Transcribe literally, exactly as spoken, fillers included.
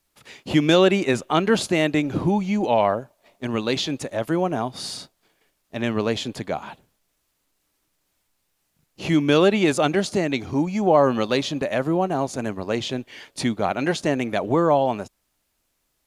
Humility is understanding who you are in relation to everyone else and in relation to God. Humility is understanding who you are in relation to everyone else and in relation to God. Understanding that we're all on the